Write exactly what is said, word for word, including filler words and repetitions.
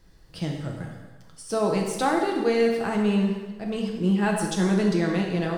Can program? So it started with, I mean, I mean, me had a term of endearment, you know,